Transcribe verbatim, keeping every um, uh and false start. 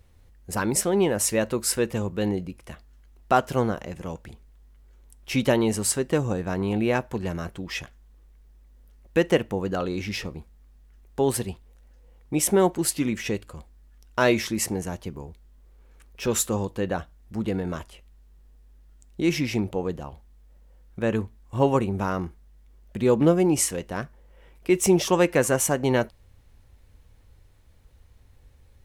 Zamyslenie na sviatok svätého Benedikta, patrona Európy. Čítanie zo svätého Evanjelia podľa Matúša. Peter povedal Ježišovi: Pozri, my sme opustili všetko a išli sme za tebou. Čo z toho teda budeme mať? Ježiš im povedal: Veru, hovorím vám, pri obnovení sveta, keď syn človeka zasadne na